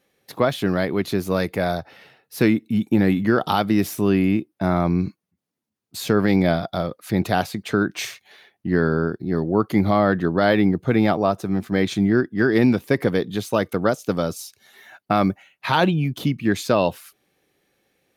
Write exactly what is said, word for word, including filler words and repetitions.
question, right? Which is like, uh, so, you, you know, you're obviously um, serving a, a fantastic church. You're, you're working hard, you're writing, you're putting out lots of information. You're, you're in the thick of it, just like the rest of us. Um, how do you keep yourself